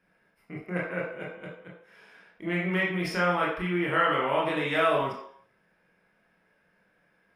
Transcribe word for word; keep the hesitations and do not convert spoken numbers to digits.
You make, make me sound like Pee Wee Herman. We're all going to yell.